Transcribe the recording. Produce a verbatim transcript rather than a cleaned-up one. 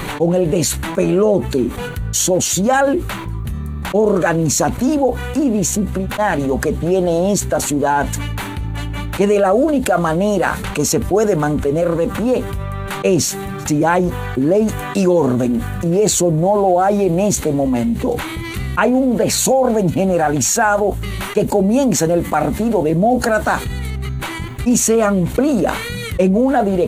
con el despelote social, organizativo y disciplinario que tiene esta ciudad, que de la única manera que se puede mantener de pie es si hay ley y orden, y eso no lo hay en este momento. Hay un desorden generalizado que comienza en el Partido Demócrata y se amplía en una dirección